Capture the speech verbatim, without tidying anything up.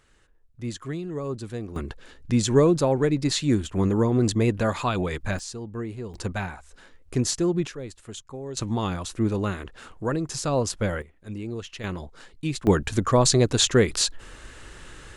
These green roads of England, these roads already disused when the Romans made their highway past Silbury Hill to Bath, can still be traced for scores of miles through the land, running to Salisbury and the English Channel, eastward to the crossing at the Straits.